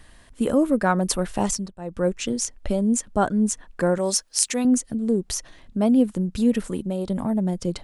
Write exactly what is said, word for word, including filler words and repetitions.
The overgarments were fastened by brooches, pins, buttons, girdles, strings, and loops, many of them beautifully made and ornamented.